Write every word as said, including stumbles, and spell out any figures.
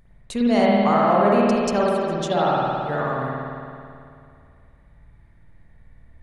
Two men are already detailed for the job, Your Honor.